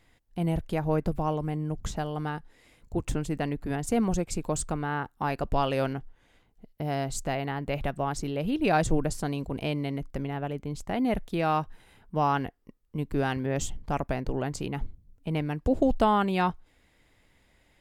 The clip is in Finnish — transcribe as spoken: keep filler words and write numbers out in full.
energiahoitovalmennuksella. Mä kutsun sitä nykyään semmoiseksi, koska mä aika paljon sitä enää tehdä vaan sille hiljaisuudessa niin kuin ennen, että minä välitin sitä energiaa, vaan nykyään myös tarpeen tullen siinä enemmän puhutaan ja